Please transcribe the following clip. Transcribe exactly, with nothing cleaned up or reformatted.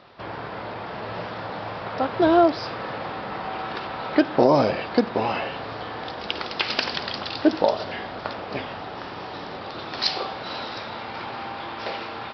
Back in the house. Good boy. Good boy. Good boy.